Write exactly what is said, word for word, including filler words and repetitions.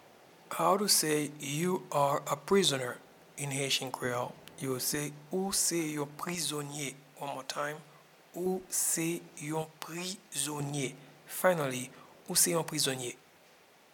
How to say you are a prisoner in Haitian Creole? You will say ou c'est un prisonnier. One more time. Ou c'est un prisonnier. Finally, ou c'est un prisonnier.